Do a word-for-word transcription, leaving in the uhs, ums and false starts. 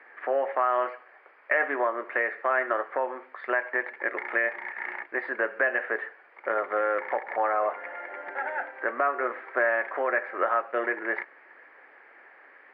Four files, every one of them plays fine, not a problem. Select it, it'll play. This is the benefit of uh, Popcorn Hour. The amount of uh, codecs that they have built into this